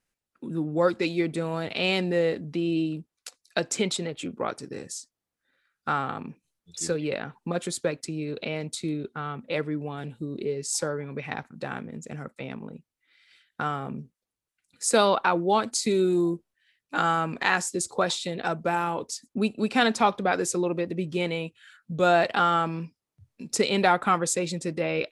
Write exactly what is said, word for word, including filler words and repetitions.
the work that you're doing and the the attention that you brought to this. Um, so yeah, much respect to you and to um, everyone who is serving on behalf of Diamonds and her family. Um, so I want to um, ask this question about, we, we kind of talked about this a little bit at the beginning, but um, to end our conversation today,